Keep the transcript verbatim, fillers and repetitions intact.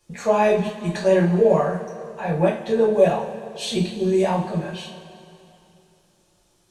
The tribes declared war. I went to the well, seeking the alchemist.